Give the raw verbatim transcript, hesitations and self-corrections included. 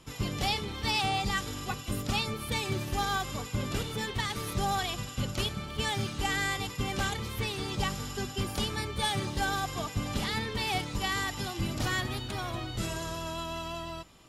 che beve l'acqua, che spense il fuoco, che brucia il bastone, che picchiò il cane, che morse il gatto, che si mangiò il topo, che al mercato mio padre comprò.